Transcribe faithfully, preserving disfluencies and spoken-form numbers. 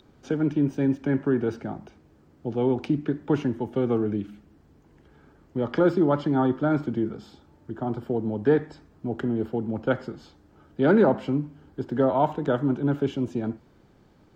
seventeen cents temporary discount, although we'll keep pushing for further relief. We are closely watching how he plans to do this. We can't afford more debt, nor can we afford more taxes. The only option is to go after government inefficiency and